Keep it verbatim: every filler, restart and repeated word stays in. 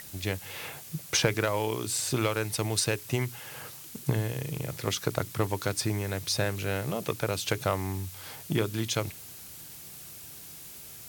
gdzie przegrał z Lorenzo Musettim. Ja troszkę tak prowokacyjnie napisałem, że no to teraz czekam i odliczam